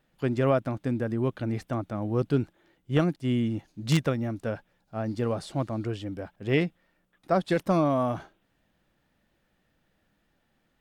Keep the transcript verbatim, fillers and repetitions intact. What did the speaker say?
Jerwa Tang Tendali Wakanistan Tang Wotun Yang Ti Jita Nyamta Jerwa Swan Tang Drojimba Re Tap Chertan